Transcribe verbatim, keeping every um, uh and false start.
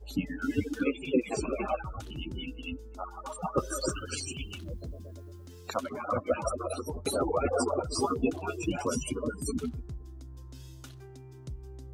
coming out of that. So, uh,